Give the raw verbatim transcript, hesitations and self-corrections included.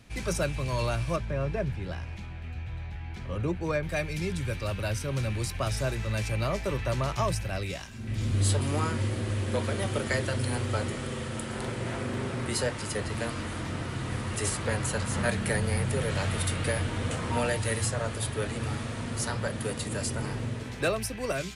dipesan pengelola hotel dan villa. Produk U M K M ini juga telah berhasil menembus pasar internasional, terutama Australia. Semua pokoknya berkaitan dengan batik bisa dijadikan dispenser. Harganya itu relatif juga, mulai dari seratus dua puluh lima sampai dua juta setengah. Dalam sebulan,